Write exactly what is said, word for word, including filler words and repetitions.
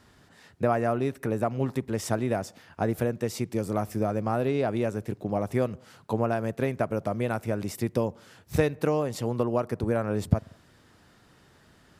de Valladolid, que les da múltiples salidas a diferentes sitios de la ciudad de Madrid, a vías de circunvalación como la eme treinta, pero también hacia el distrito centro. En segundo lugar, que tuvieran el espacio